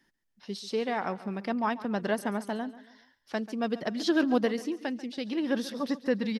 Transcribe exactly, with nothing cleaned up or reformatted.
في الشارع أو في مكان معين في مدرسة مثلًا، فأنتِ ما بتقابليش غير مدرسين، فأنتِ مش هييجي لِك غير شغل التدريس.